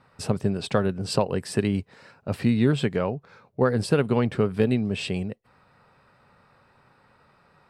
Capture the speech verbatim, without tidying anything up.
something that started in Salt Lake City a few years ago, where instead of going to a vending machine,